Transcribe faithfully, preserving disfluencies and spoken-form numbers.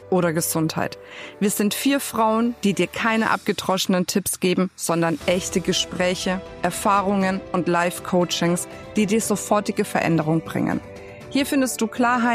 oder Gesundheit. Wir sind vier Frauen, die dir keine abgedroschenen Tipps geben, sondern echte Gespräche, Erfahrungen und Live-Coachings, die dir sofortige Veränderung bringen. Hier findest du Klarheit